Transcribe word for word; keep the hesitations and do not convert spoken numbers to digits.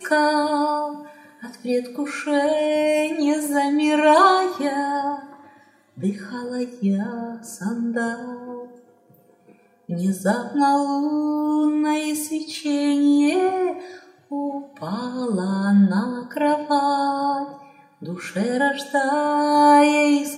От предвкушения замирая, дыхала я сандал. Внезапно лунное свечение упало на кровать, душе рождая из